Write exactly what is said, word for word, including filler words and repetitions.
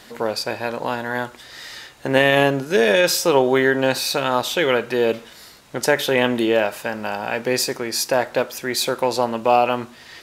press I had it lying around. And then this little weirdness, uh, I'll show you what I did. It's actually M D F, and uh, I basically stacked up three circles on the bottom,